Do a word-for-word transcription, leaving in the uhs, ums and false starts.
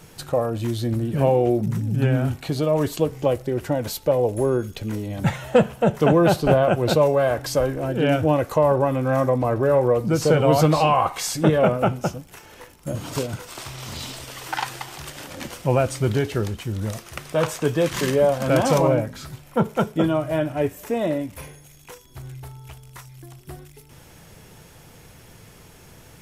cars using the O, yeah, because it always looked like they were trying to spell a word to me, and the worst of that was O X. I, I didn't yeah. want a car running around on my railroad that said it was an ox. Yeah. So that, uh, well, that's the ditcher that you've got. That's the ditcher, yeah. And that's that O X. One, you know, and I think